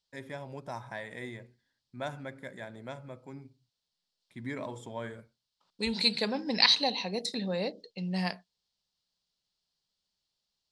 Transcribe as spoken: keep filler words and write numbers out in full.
تلاقي فيها متعة حقيقية، مهما ك... يعني مهما كنت كبير أو صغير. ويمكن كمان من أحلى الحاجات في الهوايات إنها